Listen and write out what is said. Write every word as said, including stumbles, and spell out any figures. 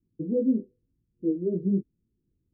It wasn't, it wasn't